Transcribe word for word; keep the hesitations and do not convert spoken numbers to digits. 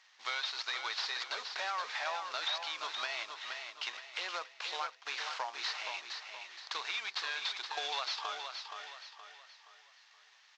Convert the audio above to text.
Verses there where it says, no power of hell, no scheme of man can ever pluck me from his hand, till he returns to call us home.